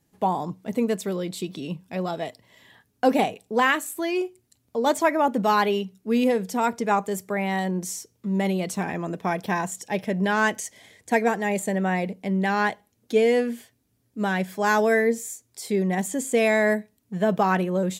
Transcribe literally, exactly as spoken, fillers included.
Bomb. I think that's really cheeky. I love it. Okay, lastly, let's talk about the body. We have talked about this brand many a time on the podcast. I could not talk about niacinamide and not give my flowers to Necessaire, the body lotion.